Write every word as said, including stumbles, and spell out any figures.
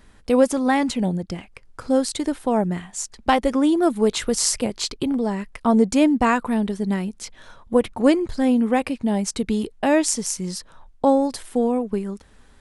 There was a lantern on the deck, close to the foremast, by the gleam of which was sketched in black, on the dim background of the night, what Gwynplaine recognized to be Ursus's old four-wheeled